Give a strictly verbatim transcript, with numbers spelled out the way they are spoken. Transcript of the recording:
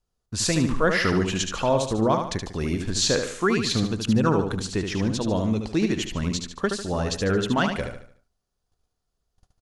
The same pressure which has caused the rock to cleave has set free some of its mineral constituents along the cleavage planes to crystallize there as mica.